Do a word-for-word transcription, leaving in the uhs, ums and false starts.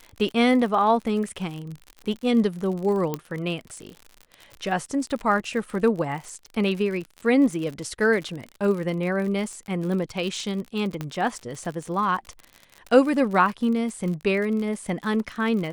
The end of all things came, the end of the world for Nancy. Justin's departure for the West, and a very frenzy of discouragement over the narrowness and limitation and injustice of his lot, over the rockiness and barrenness and unkindness